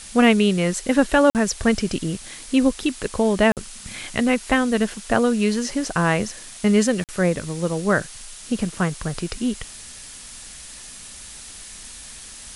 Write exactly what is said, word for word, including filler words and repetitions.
What I mean is, if a fellow has plenty to eat, he will keep the cold out, and I've found that if a fellow uses his eyes, and isn't afraid of a little work, he can find plenty to eat.